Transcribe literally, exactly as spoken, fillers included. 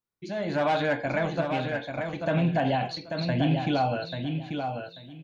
És a base de carreus de pedra, perfectament tallats, seguint filades.